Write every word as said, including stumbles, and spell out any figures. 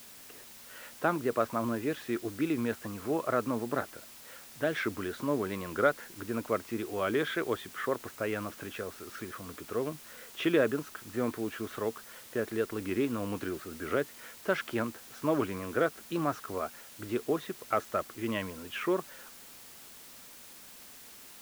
Там, где по основной версии убили вместо него родного брата. Дальше были снова Ленинград, где на квартире у Олеши Осип Шор постоянно встречался с Ильфом и Петровым, Челябинск, где он получил срок, пять лет лагерей, но умудрился сбежать, Ташкент, снова Ленинград и Москва, где Осип Остап Вениаминович Шор